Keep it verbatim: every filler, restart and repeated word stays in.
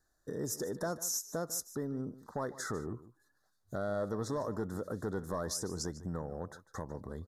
It's, that's that's been quite true. Uh, there was a lot of good uh, good advice that was ignored, probably.